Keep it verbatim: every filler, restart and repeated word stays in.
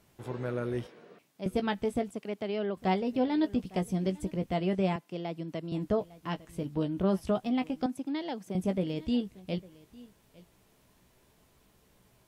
Conforme a la ley. Este martes el secretario local leyó la notificación del secretario de aquel ayuntamiento, Axel Buenrostro, en la que consigna la ausencia del edil. El